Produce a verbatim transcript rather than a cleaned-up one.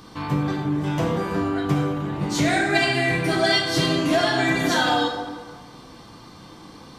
Your record collection covers all.